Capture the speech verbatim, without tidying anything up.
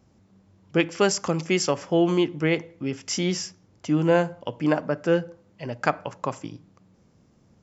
breakfast consists of wholemeal bread with cheese tuna or peanut butter and a cup of coffee